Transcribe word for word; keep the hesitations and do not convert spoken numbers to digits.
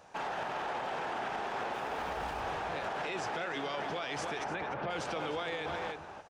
It is very well placed. It's nicked the post on the way in.